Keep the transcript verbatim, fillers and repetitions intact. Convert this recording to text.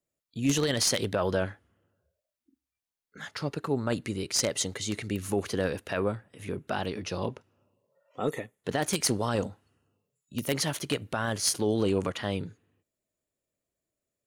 usually in a city builder, tropical might be the exception because you can be voted out of power if you're bad at your job. Okay. But that takes a while. You things have to get bad slowly over time.